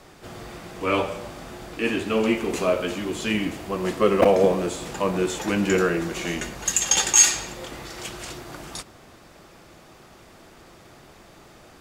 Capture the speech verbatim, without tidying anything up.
Well, it is no eco flap, as you will see when we put it all on this on this wind generating machine.